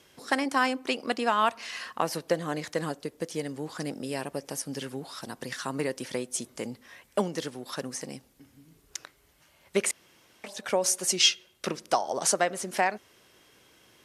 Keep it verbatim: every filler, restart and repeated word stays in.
Wochenende heim bringt mir die Ware. Also dann habe ich dann halt etwa die am Wochenende mehr Arbeit als unter der Woche. Aber ich kann mir ja die Freizeit dann unter der Woche rausnehmen. Wie gesagt, Motocross, das ist brutal. Also wenn man es im Fernsehen